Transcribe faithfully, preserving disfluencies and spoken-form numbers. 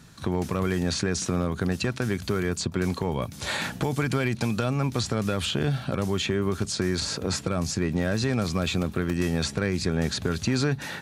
управления Следственного комитета Виктория Цыпленкова. По предварительным данным, пострадавшие, рабочие выходцы из стран Средней Азии, назначено проведение строительной экспертизы